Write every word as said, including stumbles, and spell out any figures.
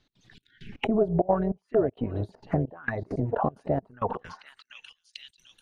He was born in Syracuse and died in Constantinople.